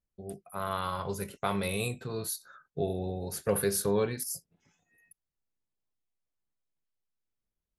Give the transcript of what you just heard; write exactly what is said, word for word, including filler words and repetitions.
o- a- os equipamentos, os professores.